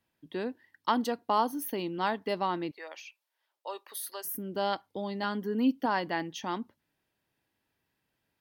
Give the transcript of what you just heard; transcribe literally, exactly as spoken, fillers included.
ancak bazı sayımlar devam ediyor. Oy pusulasında oynandığını iddia eden Trump,